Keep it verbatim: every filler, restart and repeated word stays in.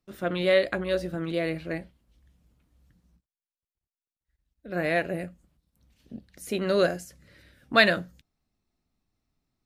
Familiar, amigos y familiares, re. Re, re. Sin dudas. Bueno,